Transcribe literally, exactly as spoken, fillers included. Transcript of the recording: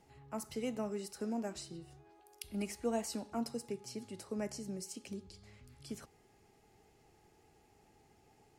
inspirée d'enregistrements d'archives. Une exploration introspective du traumatisme cyclique qui